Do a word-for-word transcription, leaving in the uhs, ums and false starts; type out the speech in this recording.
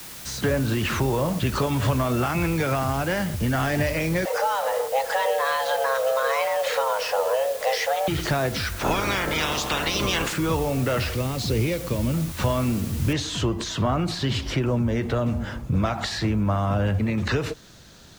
Stellen Sie sich vor, Sie kommen von einer langen Gerade in eine enge Kurve. Wir können also nach meinen Forschungen Geschwindigkeitssprünge, die aus der Linienführung der Straße herkommen, von bis zu zwanzig Kilometern maximal in den Griff